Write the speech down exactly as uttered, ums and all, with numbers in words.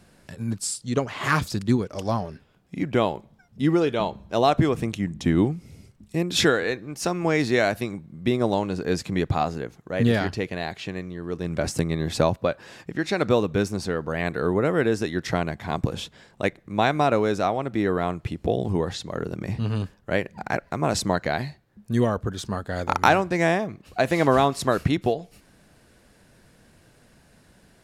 And it's you don't have to do it alone. You don't. You really don't. A lot of people think you do. And sure, in some ways, yeah, I think being alone is, is can be a positive, right? Yeah. If you're taking action and you're really investing in yourself. But if you're trying to build a business or a brand or whatever it is that you're trying to accomplish, like my motto is I want to be around people who are smarter than me, mm-hmm. right? I, I'm not a smart guy. You are a pretty smart guy, though. I don't think I am. I think I'm around smart people.